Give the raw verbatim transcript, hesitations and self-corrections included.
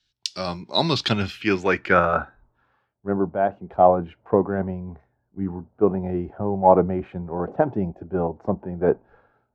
Um, almost kind of feels like, uh, remember back in college programming, we were building a home automation or attempting to build something that